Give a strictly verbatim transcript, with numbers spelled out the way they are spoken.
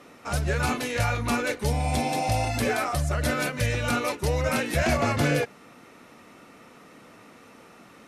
Llena mi alma de cumbia, saca de mí la locura, llévame.